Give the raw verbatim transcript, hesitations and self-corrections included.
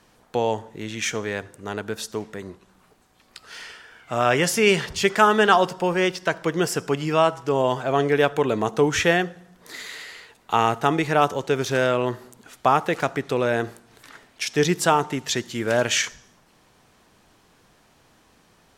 po Ježíšově na nebe vstoupení. Jestli čekáme na odpověď, tak pojďme se podívat do Evangelia podle Matouše. A tam bych rád otevřel v páté kapitole čtyřicátý třetí verš.